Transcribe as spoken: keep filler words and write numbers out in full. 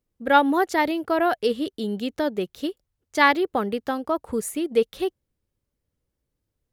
ବ୍ରହ୍ମଚାରୀଙ୍କର ଏହି ଇଙ୍ଗିତ ଦେଖି ଚାରି ପଣ୍ଡିତଙ୍କ ଖୁସି ଦେଖେ ।